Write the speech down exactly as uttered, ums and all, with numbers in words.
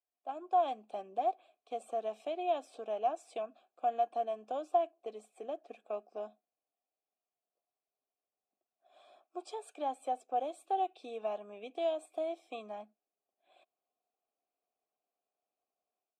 dando a entender que se refiere a su relación con la talentosa actriz Sıla Türkoğlu. Muchas gracias por estar aquí y ver mi video hasta el final.